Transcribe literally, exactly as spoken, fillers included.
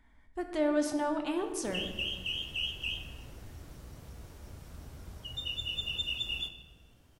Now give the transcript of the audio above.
But there was no answer.